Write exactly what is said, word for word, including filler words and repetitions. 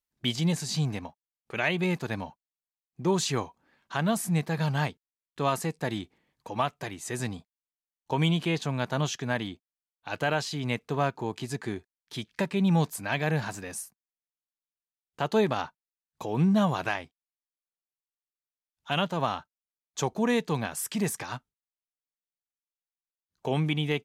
ビジネスシーンでもプライベートでも、どうしよう、話すネタがないと焦ったり困ったりせずに、コミュニケーションが楽しくなり、新しいネットワークを築くきっかけにもつながるはずです。例えば、こんな話題。あなたはチョコレートが好きですか？コンビニで